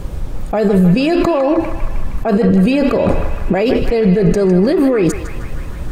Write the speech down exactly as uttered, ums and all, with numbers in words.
are the vehicle, are the vehicle, right? They're the delivery